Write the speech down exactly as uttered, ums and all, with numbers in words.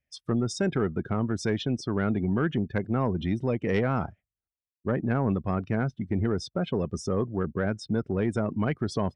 from the center of the conversation surrounding emerging technologies like A I. Right now on the podcast, you can hear a special episode where Brad Smith lays out Microsoft